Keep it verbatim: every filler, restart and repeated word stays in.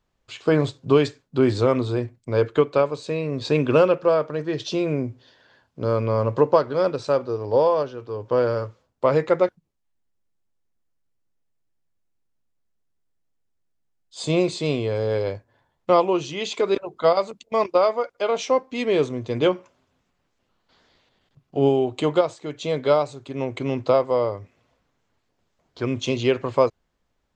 Acho que foi uns dois, dois anos aí. Na época eu tava sem, sem grana pra, pra investir em- na, na- na propaganda, sabe, da loja, do, pra, pra arrecadar. Sim, sim. É... Não, a logística daí, no caso, que mandava era a Shopee mesmo, entendeu? O que eu gasto, que eu tinha gasto, que não, que não tava, que eu não tinha dinheiro pra fazer.